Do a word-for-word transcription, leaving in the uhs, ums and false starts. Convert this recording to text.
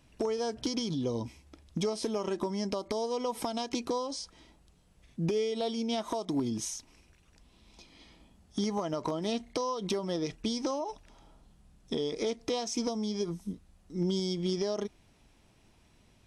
puede adquirirlo. Yo se lo recomiendo a todos los fanáticos de la línea Hot Wheels. Y bueno, con esto yo me despido. Eh, este ha sido mi, mi video.